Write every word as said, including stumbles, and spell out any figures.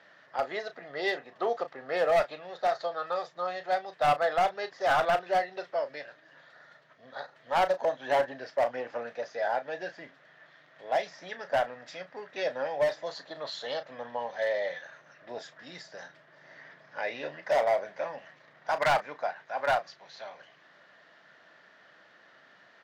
Avisa primeiro, educa primeiro, ó, aqui não estaciona não, senão a gente vai multar. Vai lá no meio do Cerrado, lá no Jardim das Palmeiras. Nada contra o Jardim das Palmeiras falando que é Cerrado, mas assim, lá em cima, cara, não tinha porquê não. Agora se fosse aqui no centro, numa, é, duas pistas, aí eu me calava. Então, tá bravo, viu, cara? Tá bravo esse policial, velho.